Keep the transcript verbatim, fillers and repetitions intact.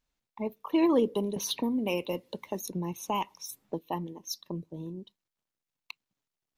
"I've clearly been discriminated because of my sex," the feminist complained.